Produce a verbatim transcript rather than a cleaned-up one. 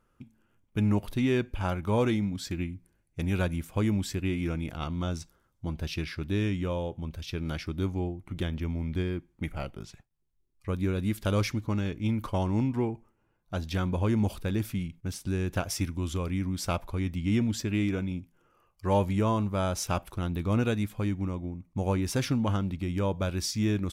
به نقطه پرگار این موسیقی، یعنی ردیف‌های موسیقی ایرانی اعم از منتشر شده یا منتشر نشده و تو گنج مونده میپردازه. رادیو ردیف تلاش میکنه این کانون رو از جنبه‌های مختلفی مثل تأثیرگذاری روی سبک‌های دیگه موسیقی ایرانی، راویان و ثبت کنندگان ردیف‌های گوناگون، مقایسهشون با هم دیگه یا بررسی